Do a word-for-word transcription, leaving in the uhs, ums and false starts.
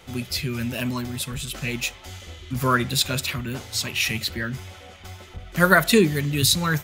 week two in the M L A resources page. We've already discussed how to cite Shakespeare. Paragraph two, you're going to do a similar